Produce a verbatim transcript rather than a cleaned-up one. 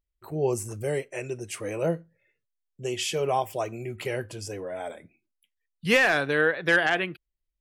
cool is the very end of the trailer, they showed off like new characters they were adding. Yeah, they're they're adding